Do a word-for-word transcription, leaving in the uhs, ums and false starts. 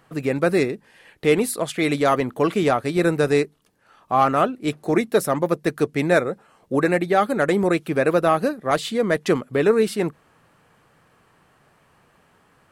என்பது டென்னிஸ் ஆஸ்திரேலியாவின் கொள்கையாக இருந்தது. ஆனால் இக்குறித்த சம்பவத்துக்கு பின்னர் உடனடியாக நடைமுறைக்கு வருவதாக ரஷ்ய மற்றும் பெலரூசியன்